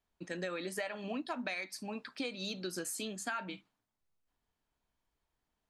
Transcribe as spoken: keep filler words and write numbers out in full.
entendeu? Eles eram muito abertos, muito queridos, assim, sabe?